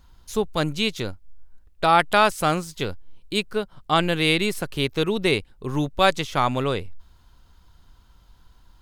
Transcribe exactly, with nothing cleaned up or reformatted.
सौ पं'जी च, टाटा सन्स च इक आनरेरी सखेत्तरू दे रूपा च शामल होए।